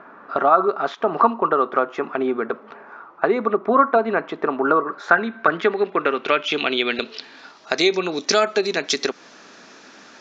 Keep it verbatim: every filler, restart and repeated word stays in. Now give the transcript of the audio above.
ராகு அஷ்டமுகம் கொண்ட ருத்ராட்சியம் அணிய வேண்டும். அதே போன்று பூரட்டாதி நட்சத்திரம் உள்ளவர்கள் சனி பஞ்சமுகம் கொண்ட ருத்ராட்சியம் அணிய வேண்டும். அதே போன்று உத்திராட்டாதி நட்சத்திரம்